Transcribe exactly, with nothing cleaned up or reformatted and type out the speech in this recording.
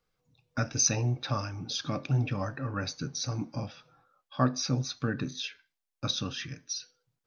At the same time, Scotland Yard arrested some of Hartzell's British associates.